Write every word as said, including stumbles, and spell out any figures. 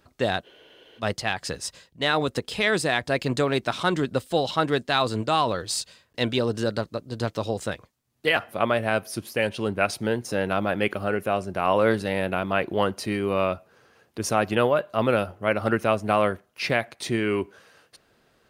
that my taxes. Now with the CARES Act, I can donate the hundred, the full hundred thousand dollars and be able to deduct, deduct the whole thing. Yeah, I might have substantial investments and I might make a hundred thousand dollars, and I might want to uh, decide, you know what, I'm going to write a hundred thousand dollar check to